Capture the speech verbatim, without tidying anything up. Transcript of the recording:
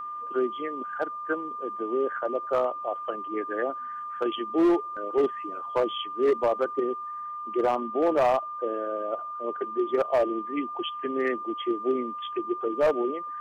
رژیم هر کم دوی خلقا آسانگیه ده فجبو روسیا خوش و بابت گرانبونا وقت دیجه آلوزی کشتن گوچه بوین تشتی پیدا بوین